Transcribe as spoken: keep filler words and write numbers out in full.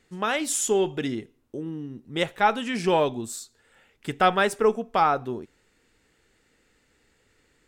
mais sobre um mercado de jogos que tá mais preocupado